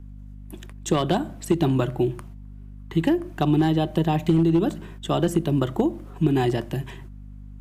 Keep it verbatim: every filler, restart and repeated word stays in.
चौदह सितंबर को। ठीक है, कब मनाया जाता है राष्ट्रीय हिंदी दिवस? चौदह सितंबर को मनाया जाता है।